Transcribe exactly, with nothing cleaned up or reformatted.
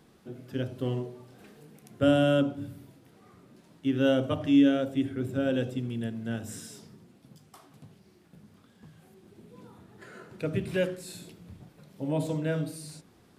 tretton. باب إذا بقي في حثالة من الناس. Kapitlet om vad som nämns